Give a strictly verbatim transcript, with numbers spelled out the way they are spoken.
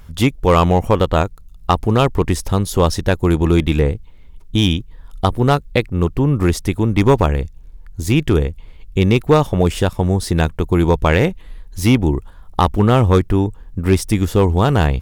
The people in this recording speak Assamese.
যিক পৰামৰ্শদাতাক আপোনাৰ প্ৰতিস্থান চোৱাচিতা কৰিবলৈ দিলে ই আপোনাক এক নতুন দৃষ্টিকোণ দিব পাৰে যিটোৱে এনেকুৱা সমস্যাসমূহ চিনাক্ত কৰিব পাৰে যিবোৰ আপোনাৰ হয়তো দৃষ্টিগোচৰ হোৱা নাই।